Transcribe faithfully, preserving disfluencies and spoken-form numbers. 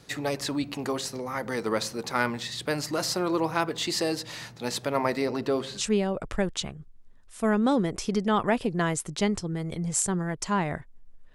two nights a week and goes to the library the rest of the time, and she spends less on her little habits, she says, than I spend on my daily doses. Trio approaching. For a moment he did not recognize the gentleman in his summer attire.